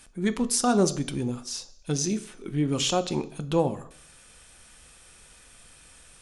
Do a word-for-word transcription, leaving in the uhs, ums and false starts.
We put silence between us, as if we were shutting a door.